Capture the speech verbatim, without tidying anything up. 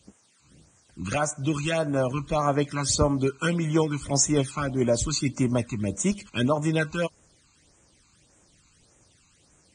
Grace Dorian repart avec la somme de un million de francs C F A de la société mathématique, un ordinateur